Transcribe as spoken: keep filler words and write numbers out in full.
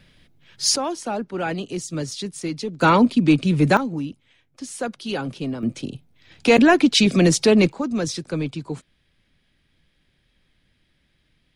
सौ साल पुरानी इस मस्जिद से जब गांव की बेटी विदा हुई तो सबकी आंखें नम थी। केरला के चीफ मिनिस्टर ने खुद मस्जिद कमेटी को